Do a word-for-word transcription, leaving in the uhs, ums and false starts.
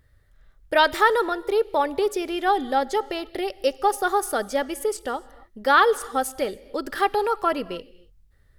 ପ୍ରଧାନମନ୍ତ୍ରୀ ପଣ୍ଡିଚେରୀର ଲଜପେଟରେ ଏକଶହ ଶଯ୍ୟା ବିଶିଷ୍ଟ ଗାର୍ଲସ ହଷ୍ଟେଲ ଉଦ୍ଘାଟନ କରିବେ ।